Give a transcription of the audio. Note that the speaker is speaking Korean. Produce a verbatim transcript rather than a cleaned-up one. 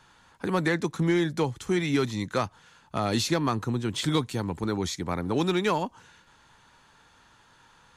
하지만 내일 또 금요일 또 토요일이 이어지니까 아, 이 시간만큼은 좀 즐겁게 한번 보내보시기 바랍니다. 오늘은요.